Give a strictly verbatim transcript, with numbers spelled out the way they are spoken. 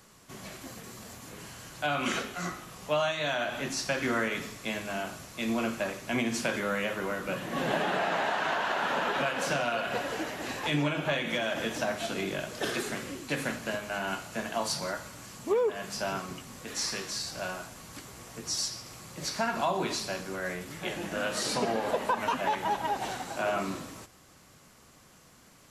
Um, well, I, uh, it's February in, uh, in Winnipeg. I mean, it's February everywhere, but, but uh, in Winnipeg, uh, it's actually uh, different, different than, uh, than elsewhere. Woo! And, um, it's, it's, uh, it's, it's kind of always February in the soul of Winnipeg. Um,